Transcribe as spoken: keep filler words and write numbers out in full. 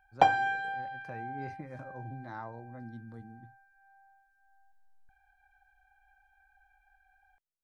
Dậy thấy ông nào ông đang nhìn mình.